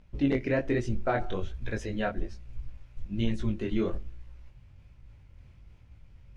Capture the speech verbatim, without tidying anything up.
No tiene cráteres impactos reseñables, ni en su interior.